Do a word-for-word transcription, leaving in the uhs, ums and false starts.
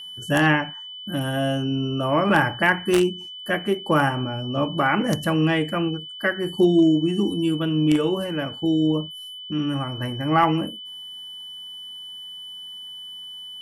Thực ra à, nó là các cái các cái quà mà nó bán ở trong ngay trong các cái khu ví dụ như Văn Miếu hay là khu ừ, Hoàng Thành Thăng Long ấy.